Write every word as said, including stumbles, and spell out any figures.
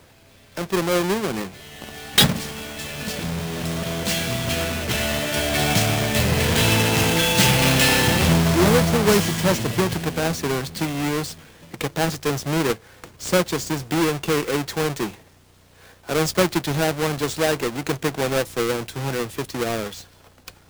and put another new one in. The original way to test a filter capacitor is to use a capacitance meter, such as this B N K A twenty. I don't expect you to have one just like it. You can pick one up for around two hundred fifty dollars.